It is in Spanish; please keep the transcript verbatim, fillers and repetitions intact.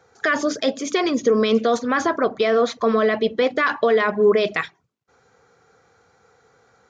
En estos casos existen instrumentos más apropiados como la pipeta o la bureta.